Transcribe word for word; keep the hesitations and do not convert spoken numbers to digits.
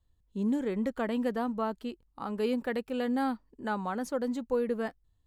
இன்னும் ரெண்டு கடைங்க தான் பாக்கி. அங்கயும் கிடைக்கலன்னா நான் மனசொடைஞ்சு போயிடுவேன்.